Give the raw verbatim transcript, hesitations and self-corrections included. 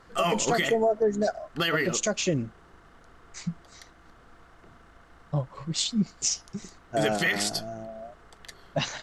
The oh, construction okay. workers now. There we construction. go. Oh, shit. Is it fixed? Uh,